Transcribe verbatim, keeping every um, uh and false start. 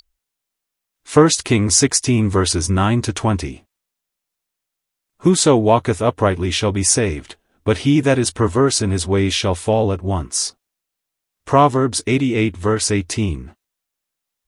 First Kings sixteen verses nine to twenty. Whoso walketh uprightly shall be saved, but he that is perverse in his ways shall fall at once. Proverbs eighty-eight verse eighteen.